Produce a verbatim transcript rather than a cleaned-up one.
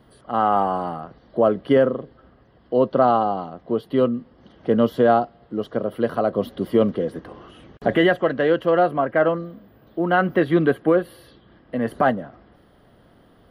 a cualquier otra cuestión que no sea los que refleja la Constitución, que es de todos. Aquellas cuarenta y ocho horas marcaron un antes y un después en España.